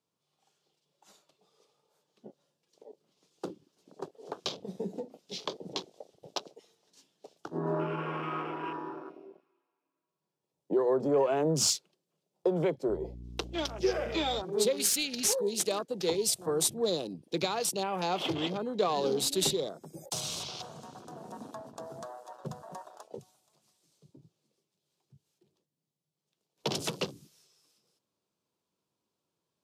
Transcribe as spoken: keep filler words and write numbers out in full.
Your ordeal ends in victory. J C squeezed out the day's first win. The guys now have three hundred dollars to share.